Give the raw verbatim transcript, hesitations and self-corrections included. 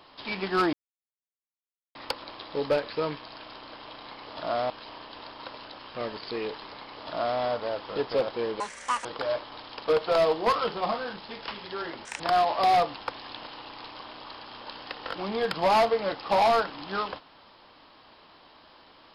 sixty degrees. Pull back some. Uh, Hard to see it. Uh, that's okay. It's up there. Okay. But uh, water is one hundred sixty degrees. Now, um, when you're driving a car, you're